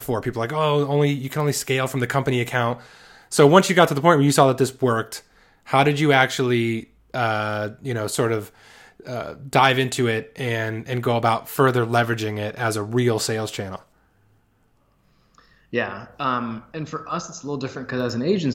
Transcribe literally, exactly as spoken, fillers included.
before. People are like, oh, only you can only scale from the company account. So once you got to the point where you saw that this worked, how did you actually, uh, you know, sort of uh, dive into it and, and go about further leveraging it as a real sales channel? Yeah. Um, and for us, it's a little different because as an agency,